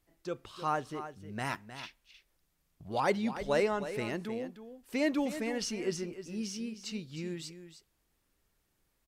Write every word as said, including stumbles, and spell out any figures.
deposit match. Why do you Why play, do you on, play FanDuel? on FanDuel? FanDuel, FanDuel Fantasy is an easy-to-use